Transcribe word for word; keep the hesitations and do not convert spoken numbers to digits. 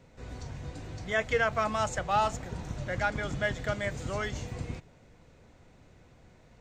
Vim aqui na farmácia básica pegar meus medicamentos hoje.